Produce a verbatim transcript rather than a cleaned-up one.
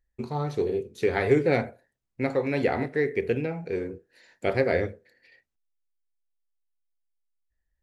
Cũng có sự sự hài hước ha, nó không nó giảm cái kịch tính đó. Ừ, bà thấy vậy không?